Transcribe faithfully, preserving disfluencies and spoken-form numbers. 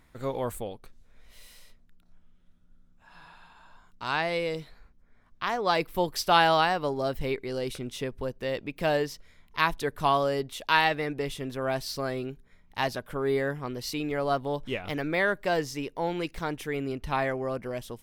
or folk? I I like folk style. I have a love-hate relationship with it because after college, I have ambitions of wrestling as a career on the senior level. Yeah. And America is the only country in the entire world to wrestle